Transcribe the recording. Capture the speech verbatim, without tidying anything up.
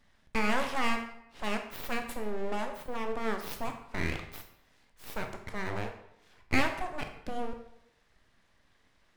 I have had such an immense number of setbacks, said the caller. I could not be